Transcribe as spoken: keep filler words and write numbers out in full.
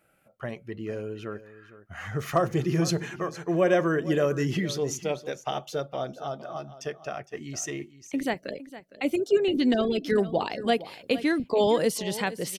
prank videos or, or fart videos or, or, or whatever, you know, the usual stuff that pops up on, on, on TikTok that you see. Exactly. Exactly. I think you need to know like your why. Like if your goal is to just have the